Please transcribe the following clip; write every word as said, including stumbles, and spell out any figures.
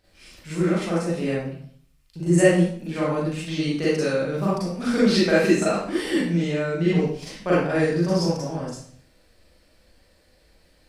Je vous jure, je crois que ça fait euh, des années, genre depuis que j'ai peut-être euh, vingt ans que j'ai pas fait ça. Mais, euh, mais bon, voilà, euh, de temps en temps. Euh,